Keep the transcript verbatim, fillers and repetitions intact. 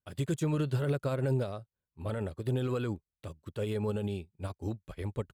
అధిక చమురు ధరల కారణంగా మన నగదు నిల్వలు తగ్గుతాయేమోనని నాకు భయం పట్టుకుంది.